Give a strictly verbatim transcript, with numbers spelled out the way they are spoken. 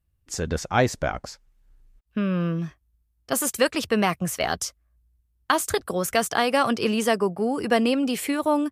des Eisbergs. Hm, das ist wirklich bemerkenswert. Astrid Großgasteiger und Elisa Gogu übernehmen die Führung